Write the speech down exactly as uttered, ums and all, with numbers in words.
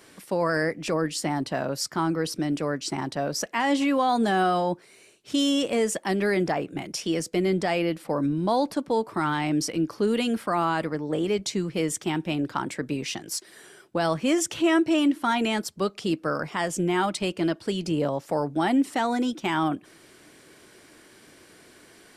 for George Santos, Congressman George Santos. As you all know, he is under indictment. He has been indicted for multiple crimes, including fraud related to his campaign contributions. Well, his campaign finance bookkeeper has now taken a plea deal for one felony count